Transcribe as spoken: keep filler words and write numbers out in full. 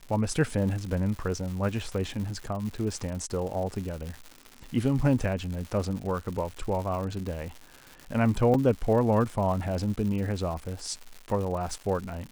While Mister Finn has been in prison, legislation has come to a standstill altogether. Even Plantagenet doesn't work above twelve hours a day, and I'm told that poor Lord Fawn hasn't been near his office for the last fortnight.